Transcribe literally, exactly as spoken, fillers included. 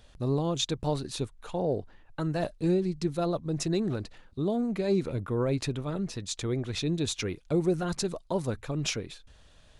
The large deposits of coal and their early development in England long gave a great advantage to English industry over that of other countries.